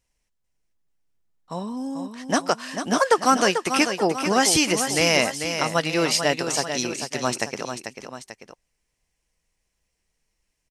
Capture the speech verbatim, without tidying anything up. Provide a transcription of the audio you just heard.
ああ、なんか、なんだかんだ言って結構詳しいですね。あんまり料理しないとかさっき言ってましたけど。